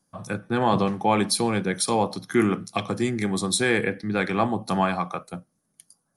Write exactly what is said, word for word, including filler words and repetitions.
et nemad on koalitsioonideks avatud küll, aga tingimus on see, et midagi lammutama ei hakata.